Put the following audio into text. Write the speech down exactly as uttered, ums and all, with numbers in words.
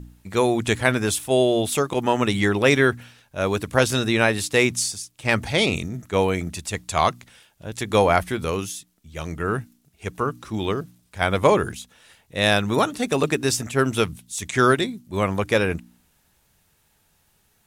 go to kind of this full circle moment a year later uh, with the President of the United States campaign going to TikTok uh, to go after those younger, hipper, cooler kind of voters. And we want to take a look at this in terms of security. We want to look at it in